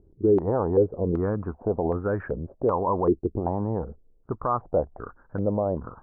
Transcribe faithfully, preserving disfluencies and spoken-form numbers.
Great areas on the edge of civilization still await the pioneer, the prospector, and the miner.